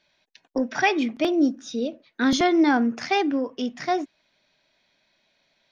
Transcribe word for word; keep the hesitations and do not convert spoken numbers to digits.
Auprès du bénitier, un jeune homme très beau et très